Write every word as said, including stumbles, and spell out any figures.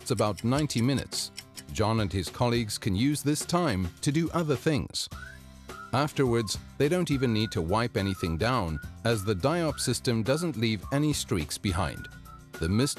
It's about ninety minutes. John and his colleagues can use this time to do other things. Afterwards, they don't even need to wipe anything down, as the diop system doesn't leave any streaks behind. The mist